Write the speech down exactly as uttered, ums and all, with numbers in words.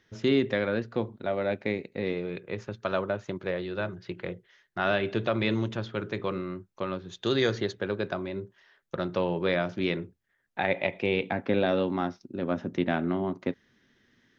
Sí, te agradezco. La verdad que eh, esas palabras siempre ayudan. Así que nada, y tú también mucha suerte con, con los estudios y espero que también pronto veas bien a, a qué, a qué lado más le vas a tirar, ¿no? ¿Qué